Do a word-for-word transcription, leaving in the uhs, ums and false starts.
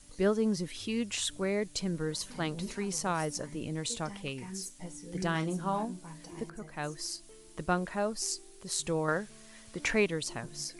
Buildings of huge squared timbers flanked three sides of the inner stockades: the dining hall, the cookhouse, the bunkhouse, the store, the trader's house.